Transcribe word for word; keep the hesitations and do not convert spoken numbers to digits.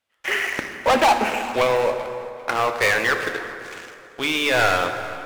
What's up? Well, okay, on your... We, uh...